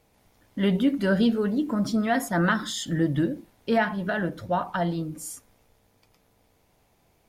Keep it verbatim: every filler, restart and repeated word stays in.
Le duc de Rivoli continua sa marche le deux et arriva le trois à Linz.